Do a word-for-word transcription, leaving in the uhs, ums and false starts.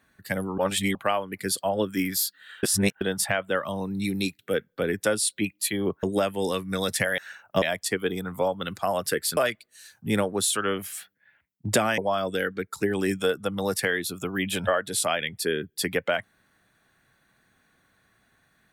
kind of reverse engineer problem, because all of these incidents have their own unique, but but it does speak to a level of military activity and involvement in politics. And like, you know, was sort of dying a while there, but clearly the, the militaries of the region are deciding to to get back.